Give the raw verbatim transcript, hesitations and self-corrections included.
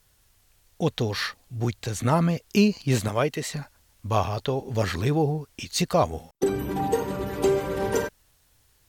Отож, будьте з нами і дізнавайтеся багато важливого і цікавого.